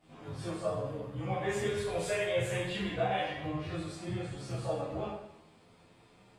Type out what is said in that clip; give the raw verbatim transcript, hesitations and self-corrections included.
do seu Salvador. E uma vez que eles conseguem essa intimidade com Jesus Cristo, o seu Salvador,